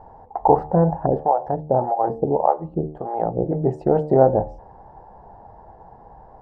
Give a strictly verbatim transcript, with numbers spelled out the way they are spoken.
گفتند حجم آتش در مقایسه با آبی که تو میآوری بسیار زیاد است.